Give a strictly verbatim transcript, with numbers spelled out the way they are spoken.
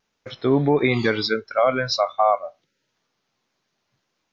Vertubo in der zentralen Sahara.